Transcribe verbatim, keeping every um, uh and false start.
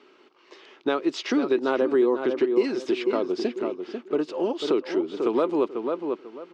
Now, it's true now, that it's not true every orchestra not every is the Chicago, is the Chicago Symphony, Symphony, but it's also but it's true also that the level of the level of the level